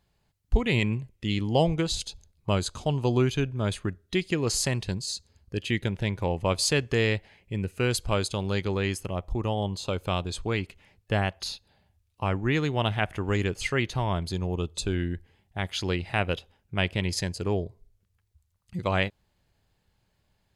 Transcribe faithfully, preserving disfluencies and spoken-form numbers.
Put in the longest, most convoluted, most ridiculous sentence that you can think of. I've said there in the first post on Legalese that I put on so far this week that I really want to have to read it three times in order to actually have it make any sense at all. If I